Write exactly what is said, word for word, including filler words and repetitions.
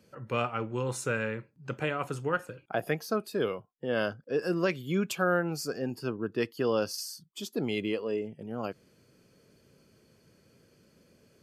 but I will say the payoff is worth it. I think so too. Yeah. It, it, like U-turns into ridiculous just immediately, and you're like,